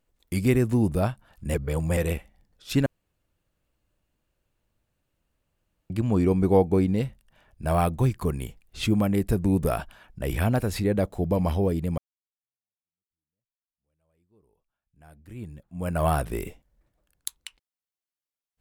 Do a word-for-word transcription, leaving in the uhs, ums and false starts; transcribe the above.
igĩrĩ thutha, nembe mbere. Cina ngĩmũirwo mĩgongo-inĩ na wa ngoikoni ciumanĩte thutha na ihana ta cirenda kũmba mahũa-inĩ na green mwena wa thĩ.